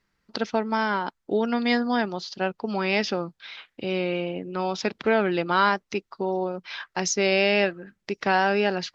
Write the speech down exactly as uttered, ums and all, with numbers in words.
Otra forma uno mismo de mostrar como eso, eh, no ser problemático, hacer de cada día las